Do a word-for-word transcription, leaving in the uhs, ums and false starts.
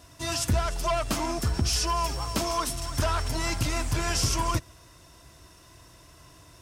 Ништяк вокруг, шум, пусть так не кипишуй.